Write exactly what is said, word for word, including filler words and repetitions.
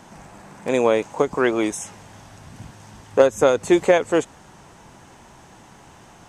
Anyway, quick release. That's uh, two catfish